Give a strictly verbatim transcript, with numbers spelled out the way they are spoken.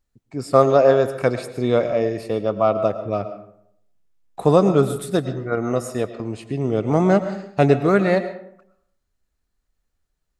Sonra evet karıştırıyor e, şeyle bardakla. Kolanın özütü de bilmiyorum nasıl yapılmış bilmiyorum ama hani böyle